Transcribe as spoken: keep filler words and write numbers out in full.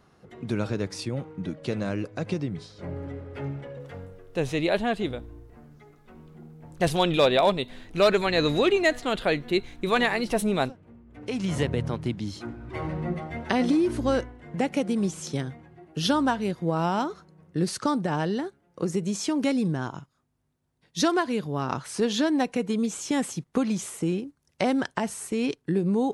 De la rédaction de Canal Académie. Das ist ja die Alternative. Das wollen die Leute ja auch nicht. Die Leute wollen ja sowohl die Netzneutralität, die wollen ja eigentlich, dass niemand... Elisabeth Antebi. Un livre d'académicien. Jean-Marie Roire, Le scandale, aux éditions Gallimard. Jean-Marie Roire, ce jeune académicien si policé, aime assez le mot